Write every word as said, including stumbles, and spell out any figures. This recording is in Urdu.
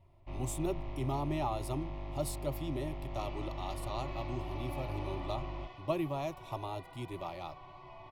مسند امام اعظم حصکفی میں کتاب الآثار ابو حنیفہ رحمہ اللہ بروایت حماد کی روایات